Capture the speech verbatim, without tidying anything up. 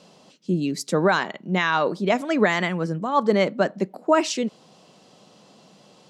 he used to run. Now, he definitely ran and was involved in it, but the question